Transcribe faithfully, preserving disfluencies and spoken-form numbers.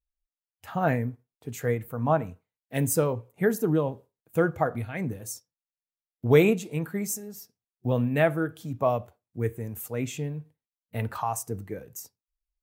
time to trade for money. And so here's the real third part behind this. Wage increases will never keep up with inflation and cost of goods.